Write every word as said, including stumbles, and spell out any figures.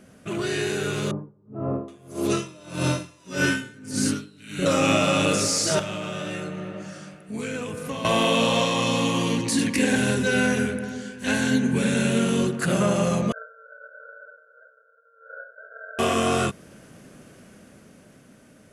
The sun will fall together and will come.